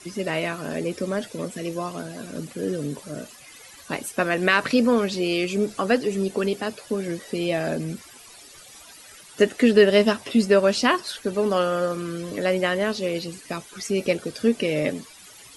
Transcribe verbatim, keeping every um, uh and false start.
Tu sais d'ailleurs, euh, les tomates, je commence à les voir euh, un peu, donc euh, ouais, c'est pas mal. Mais après, bon, j'ai, je, en fait, je m'y connais pas trop. Je fais, euh, peut-être que je devrais faire plus de recherches, parce que bon, dans l'année dernière, j'ai, j'ai essayé de faire pousser quelques trucs et